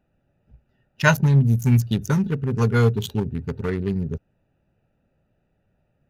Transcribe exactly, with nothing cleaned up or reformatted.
Частные медицинские центры предлагают услуги, которые ленивы